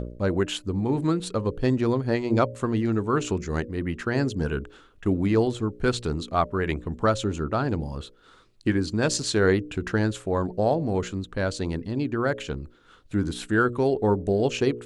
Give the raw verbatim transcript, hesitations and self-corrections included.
by which the movements of a pendulum hanging up from a universal joint may be transmitted to wheels or pistons operating compressors or dynamos, it is necessary to transform all motions passing in any direction through the spherical or bowl-shaped